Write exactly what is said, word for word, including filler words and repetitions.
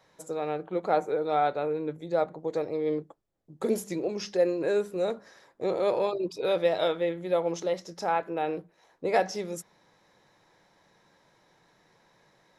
du dann halt Glück hast, äh, da da eine Wiedergeburt dann irgendwie mit günstigen Umständen ist, ne? Äh, äh, Und äh, wer, äh, wer wiederum schlechte Taten dann Negatives